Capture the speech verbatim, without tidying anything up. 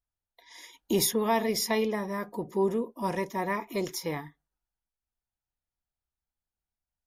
Izugarri zaila da kopuru horretara heltzea.